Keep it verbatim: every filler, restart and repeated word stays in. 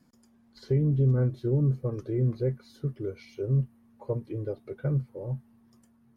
Zehn Dimensionen, von denen sechs zyklisch sind, kommt Ihnen das bekannt vor?